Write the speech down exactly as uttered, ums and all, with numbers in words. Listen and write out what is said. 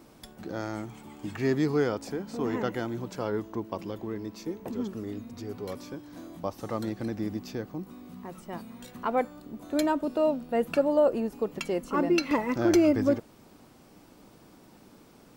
Gravy হয়ে আছে, so এটাকে আমি হচ্ছে আর একটু পাতলা করে নিচ্ছি, জাস্ট মিল্ক যেহেতু আছে। পাস্তাটা আমি এখানে দিয়ে দিচ্ছি এখন। আচ্ছা, আবার তুই না পুতো ভেজিটেবলও ইউজ করতে চেয়েছিলেন? আমি হ্যাঁ করি।